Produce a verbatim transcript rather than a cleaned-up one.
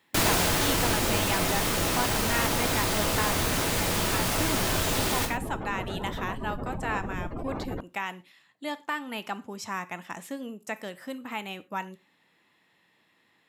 ที่กำลังพยายามจะสืบทอดอำนาจด้วยการเลือกตั้งนะคะซึ่งโฟกัสสัปดาห์นี้นะคะเราก็จะมาพูดถึงการเลือกตั้งในกัมพูชากันค่ะซึ่งจะเกิดขึ้นภายในวัน